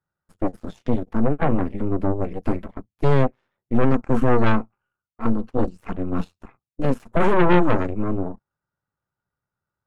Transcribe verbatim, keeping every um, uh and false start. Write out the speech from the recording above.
そうそう、シールための、まあ、いろんな道具を入れたりとかって、いろんな工夫が、あの、当時されました。で、そこら辺の技が今の、